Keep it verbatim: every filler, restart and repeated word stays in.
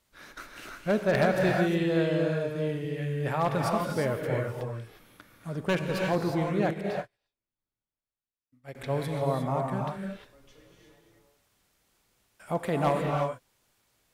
Right, they have the, the, uh, the hard and software for it. Now the question is, how do we react? By closing our market? Okay, now, now